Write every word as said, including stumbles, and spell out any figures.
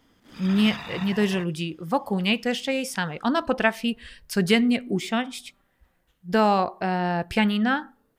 nie, nie dość, że ludzi wokół niej, to jeszcze jej samej. Ona potrafi codziennie usiąść do e, pianina